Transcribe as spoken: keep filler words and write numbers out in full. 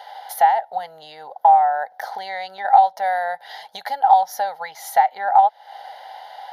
set when you are clearing your altar. You can also reset your altar.